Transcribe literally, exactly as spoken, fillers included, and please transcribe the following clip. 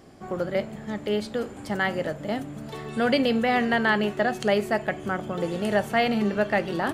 ಕುಡಿದ್ರೆ ಟೇಸ್ಟು ಚೆನ್ನಾಗಿರುತ್ತೆ. ನೋಡಿ, ನಿಂಬೆಹಣ್ಣು ನಾನು ಈ ಥರ ಸ್ಲೈಸಾಗಿ ಕಟ್ ಮಾಡ್ಕೊಂಡಿದ್ದೀನಿ. ರಸ ಏನು ಹಿಂಡಬೇಕಾಗಿಲ್ಲ.